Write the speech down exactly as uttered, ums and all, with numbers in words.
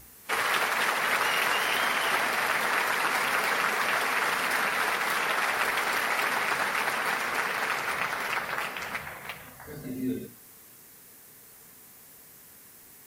Questa è